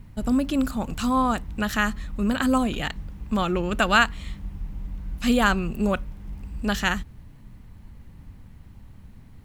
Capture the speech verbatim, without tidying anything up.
เราต้องไม่กินของทอดนะคะอุ๊ยมันอร่อยอะหมอรู้แต่ว่าพยายามงดนะคะ